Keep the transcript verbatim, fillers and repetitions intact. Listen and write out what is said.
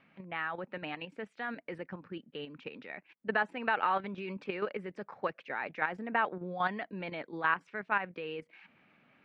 now with the Mani system is a complete game changer. The best thing about Olive and June too is it's a quick dry. Dries in about one minute, lasts for five days.